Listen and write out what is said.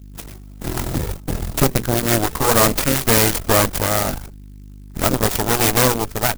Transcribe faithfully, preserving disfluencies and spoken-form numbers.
Typically we record on Tuesdays, but uh, none of us are really available for that